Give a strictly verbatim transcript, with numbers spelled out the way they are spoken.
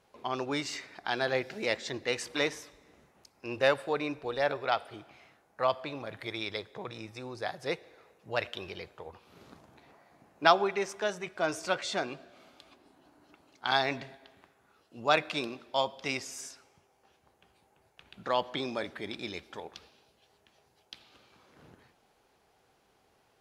on which analyte reaction takes place. And therefore, in polarography, dropping mercury electrode is used as a working electrode. Now, we discuss the construction and working of this dropping mercury electrode.